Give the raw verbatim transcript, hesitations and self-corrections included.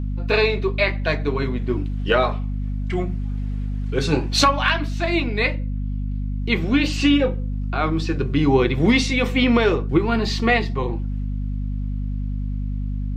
train to act like the way we do. Yeah. True. Listen. So I'm saying, ne, if we see a, I almost said the B word. If we see a female, we wanna smash, bro.